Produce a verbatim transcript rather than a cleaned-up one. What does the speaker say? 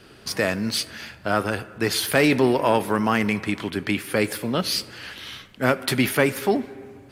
ends, uh, the, this fable of reminding people to be faithfulness, uh, to be faithful,